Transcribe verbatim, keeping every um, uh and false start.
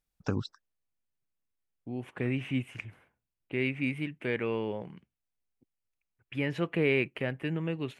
¿Te gusta? Uf, qué difícil, qué difícil, pero pienso que, que antes no me gustaba.